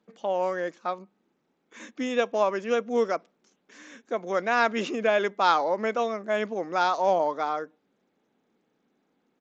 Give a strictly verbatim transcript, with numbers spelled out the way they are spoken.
พอไงครับพี่จะพอไปช่วยพูดกับกับหัวหน้าพี่ได้หรือเปล่าไม่ต้องให้ผมลาออกอ่ะ